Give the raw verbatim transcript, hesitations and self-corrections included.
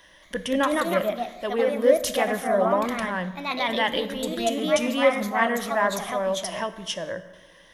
But do not, do not forget, forget that we have lived together for a long time, and that, and that it will be the duty of the miners of Aberfoyle to help each other.